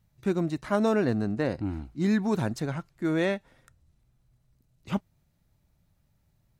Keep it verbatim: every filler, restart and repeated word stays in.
집회 금지 탄원을 냈는데 음. 일부 단체가 학교에 협